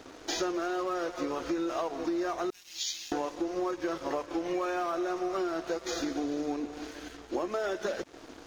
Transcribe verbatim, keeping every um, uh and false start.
السماوات وفي الأرض يعلم سركم وجهركم ويعلم ما تكسبون وما تأتي